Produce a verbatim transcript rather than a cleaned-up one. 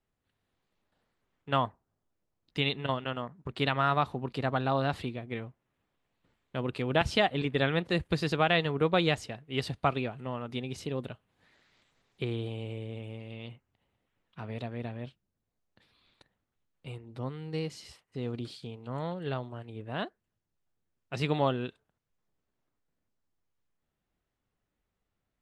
No, tiene, no, no, no, porque era más abajo, porque era para el lado de África, creo. No, porque Eurasia eh, literalmente después se separa en Europa y Asia, y eso es para arriba. No, no tiene que ser otra. Eh, a ver, a ver, a ver. ¿En dónde se originó la humanidad? Así como el...